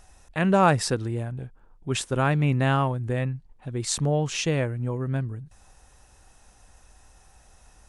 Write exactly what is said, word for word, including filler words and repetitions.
"And I," said Leander, "wish that I may now and then have a small share in your remembrance."